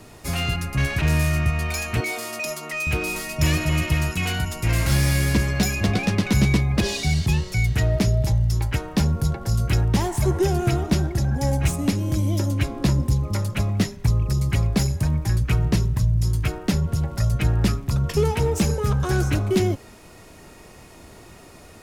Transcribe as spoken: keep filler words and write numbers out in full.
Close my eyes again.